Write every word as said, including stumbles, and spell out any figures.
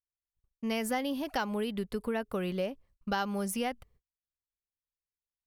নেজানিহে কামুৰি দুটুকুৰা কৰিলে বা মজিয়াত